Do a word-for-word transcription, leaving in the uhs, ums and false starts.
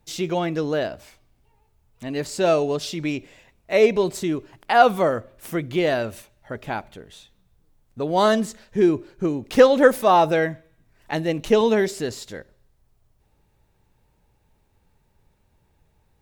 is she going to live? And if so, will she be able to ever forgive her captors? The ones who, who killed her father and then killed her sister.